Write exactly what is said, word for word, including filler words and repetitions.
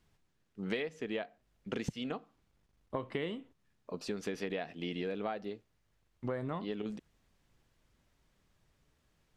B sería ricino. Ok. Opción C sería lirio del valle. Bueno. Y el último.